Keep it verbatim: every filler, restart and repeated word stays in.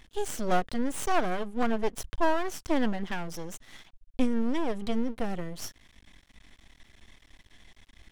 He slept in the cellar of one of its poorest tenement houses and lived in the gutters.